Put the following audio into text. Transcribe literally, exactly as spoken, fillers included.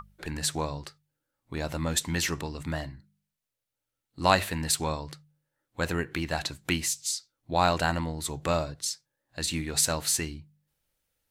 In this world, we are the most miserable of men. Life in this world, whether it be that of beasts, wild animals or birds, as you yourself see,